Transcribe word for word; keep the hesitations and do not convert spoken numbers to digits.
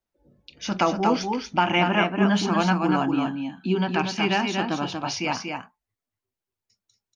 Sota August va rebre una segona colònia i una tercera sota Vespasià.